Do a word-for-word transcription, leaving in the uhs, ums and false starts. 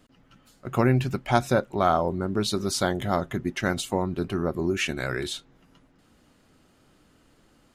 According to the Pathet Lao, members of the Sangha could be transformed into revolutionaries.